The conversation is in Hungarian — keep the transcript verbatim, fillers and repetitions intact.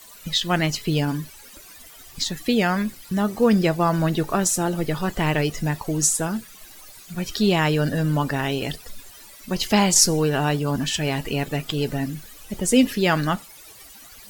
és van egy fiam. És a fiamnak gondja van mondjuk azzal, hogy a határait meghúzza, vagy kiálljon önmagáért, vagy felszólaljon a saját érdekében. Hát az én fiamnak